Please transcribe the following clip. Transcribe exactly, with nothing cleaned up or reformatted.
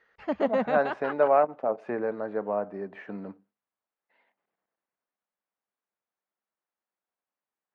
Ama yani senin de var mı tavsiyelerin acaba diye düşündüm.